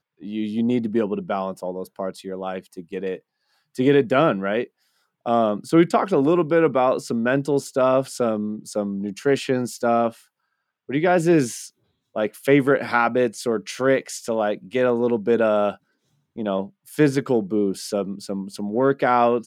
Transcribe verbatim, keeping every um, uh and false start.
You you need to be able to balance all those parts of your life to get it to get it done, right? Um, so we talked a little bit about some mental stuff, some some nutrition stuff. What are you guys' like favorite habits or tricks to like get a little bit of, you know, physical boost, some some some workouts,